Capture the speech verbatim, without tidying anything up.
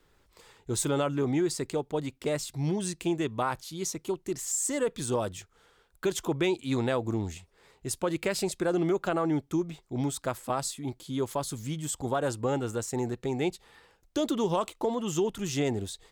Eu sou Leonardo Leomil, esse aqui é o podcast Música em Debate e esse aqui é o terceiro episódio, Kurt Cobain e o Neo Grunge. Esse podcast é inspirado no meu canal no YouTube, o Música Fácil, em que eu faço vídeos com várias bandas da cena independente, tanto do rock como dos outros gêneros.